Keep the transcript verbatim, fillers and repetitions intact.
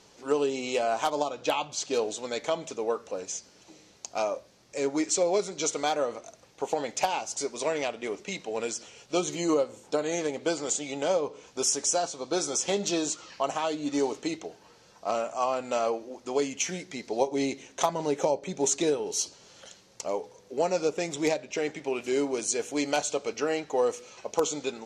really uh, have a lot of job skills when they come to the workplace. Uh, and we, so it wasn't just a matter of performing tasks, it was learning how to deal with people. And as those of you who have done anything in business, you know the success of a business hinges on how you deal with people, uh, on uh, the way you treat people, what we commonly call people skills. Uh, one of the things we had to train people to do was if we messed up a drink or if a person didn't